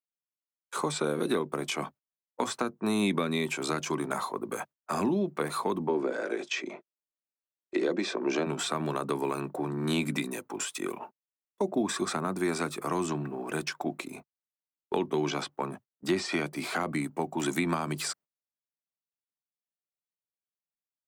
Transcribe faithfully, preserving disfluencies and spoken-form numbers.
José vedel prečo. Ostatní iba niečo začuli na chodbe. Hlúpe chodbové reči. Ja by som ženu samu na dovolenku nikdy nepustil. Pokúsil sa nadviazať rozumnú reč Kuky. Bol to už aspoň desiatý chabý pokus vymámiť z